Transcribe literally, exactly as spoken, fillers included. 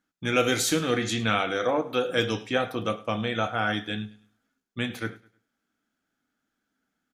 Nella versione originale Rod è doppiato da Pamela Hayden, mentre